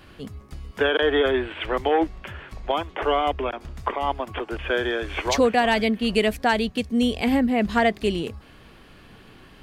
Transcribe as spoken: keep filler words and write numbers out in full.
That area is remote. One problem common to this area is rock. छोटा राजन की गिरफ्तारी कितनी अहम है भारत के लिए?